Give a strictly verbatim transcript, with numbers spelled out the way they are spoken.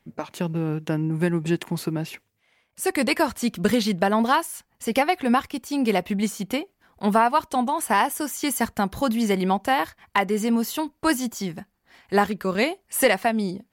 partir de, d'un nouvel objet de consommation. Ce que décortique Brigitte Ballandras, c'est qu'avec le marketing et la publicité, on va avoir tendance à associer certains produits alimentaires à des émotions positives. La ricorée, c'est la famille.